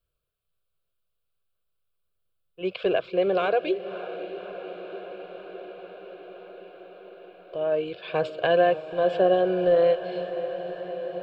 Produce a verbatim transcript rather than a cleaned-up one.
ليك في الافلام العربي؟ طيب هسألك مثلا